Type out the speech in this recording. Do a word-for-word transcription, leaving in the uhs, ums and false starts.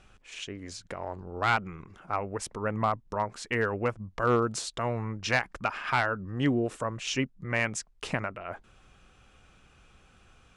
She's gone riding, I whisper in my bronc's ear, with Birdstone Jack, the hired mule from Sheepman's Canada.